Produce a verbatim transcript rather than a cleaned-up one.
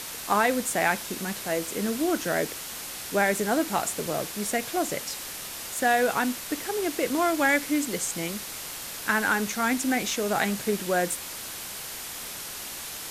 I would say I keep my clothes in a wardrobe, whereas in other parts of the world you say closet. So I'm becoming a bit more aware of who's listening, and I'm trying to make sure that I include words